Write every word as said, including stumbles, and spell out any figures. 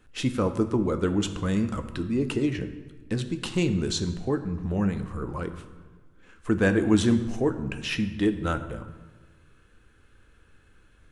She felt that the weather was playing up to the occasion, as became this important morning of her life. For that it was important she did not know.